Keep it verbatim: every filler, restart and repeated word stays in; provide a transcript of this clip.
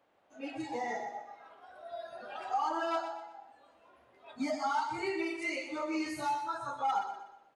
meeting है और ये आखिरी मीटिंग क्योंकि ये सातवां संवाद